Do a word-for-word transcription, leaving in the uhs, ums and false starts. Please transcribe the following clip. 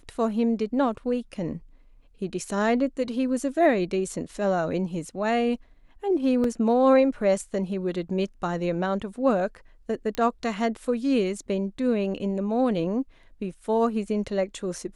for him did not weaken. He decided that he was a very decent fellow in his way, and he was more impressed than he would admit by the amount of work that the doctor had for years been doing in the morning before his intellectual